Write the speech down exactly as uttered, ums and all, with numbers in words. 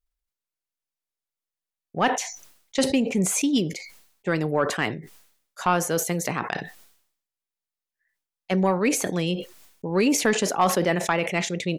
What? Just being conceived during the wartime caused those things to happen. And more recently, research has also identified a connection between